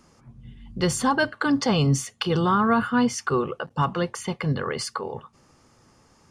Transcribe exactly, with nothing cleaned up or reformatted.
The suburb contains Killara High School, a public secondary school.